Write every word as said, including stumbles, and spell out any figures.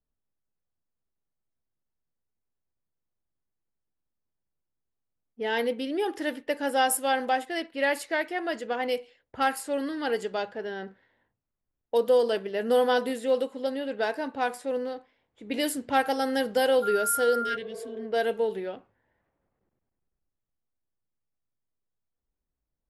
Yani bilmiyorum, trafikte kazası var mı başka, da hep girer çıkarken mi acaba? Hani park sorunu mu var acaba kadının? O da olabilir. Normal düz yolda kullanıyordur belki ama park sorunu, biliyorsun park alanları dar oluyor. Sağında araba, solunda araba oluyor.